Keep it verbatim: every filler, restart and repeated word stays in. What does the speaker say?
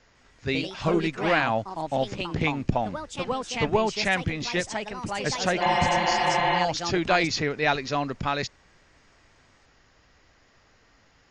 the, the holy grail of, of ping, ping pong. pong. The World Championship, the World Championship has taken place, has taken place in the last two days here at the Alexandra Palace.